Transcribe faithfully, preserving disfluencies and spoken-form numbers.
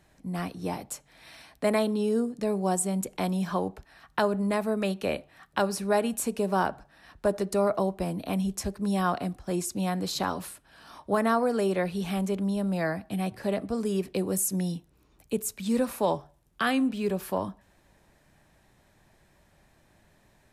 Not yet. Then I knew there wasn't any hope. I would never make it. I was ready to give up, but the door opened and he took me out and placed me on the shelf. One hour later, he handed me a mirror and I couldn't believe it was me. It's beautiful. I'm beautiful.